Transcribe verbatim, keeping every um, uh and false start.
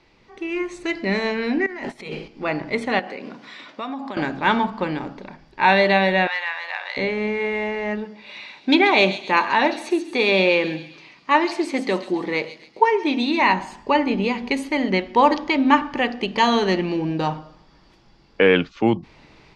¿Qué es? Sí, bueno, esa la tengo. Vamos con otra, vamos con otra. A ver, a ver, a ver, a ver, a ver. Mira esta, a ver si te... A ver si se te ocurre. ¿Cuál dirías, cuál dirías que es el deporte más practicado del mundo? El fútbol.